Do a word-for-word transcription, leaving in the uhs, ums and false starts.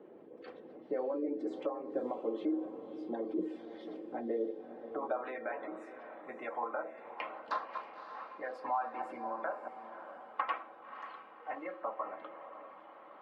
a one inch strong thermocol sheet, small piece, and a two double A batteries with a holder, a small D C motor, and a propeller.